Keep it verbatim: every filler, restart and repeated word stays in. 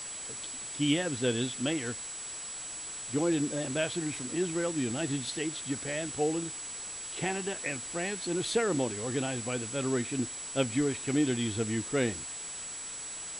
Kiev, that is, mayor, joined ambassadors from Israel, the United States, Japan, Poland, Canada, and France in a ceremony organized by the Federation of Jewish Communities of Ukraine.